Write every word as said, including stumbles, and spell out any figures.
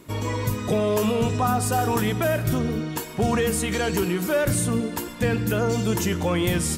Como um pássaro liberto por esse grande universo, tentando te conhecer.